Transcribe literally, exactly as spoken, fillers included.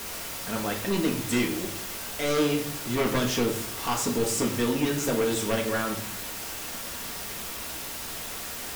And I'm like, I mean, they do. A, you're a bunch of possible civilians that were just running around